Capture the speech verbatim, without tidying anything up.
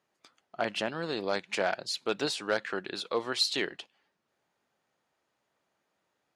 I generally like jazz, but this record is oversteered.